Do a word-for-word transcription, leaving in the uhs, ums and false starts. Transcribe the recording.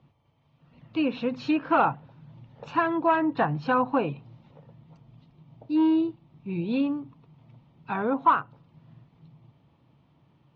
第十七课，参观展销会。一、语音儿化。